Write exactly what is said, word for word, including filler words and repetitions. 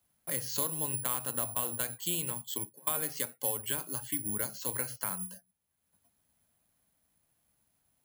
È sormontata da baldacchino sul quale si appoggia la figura sovrastante.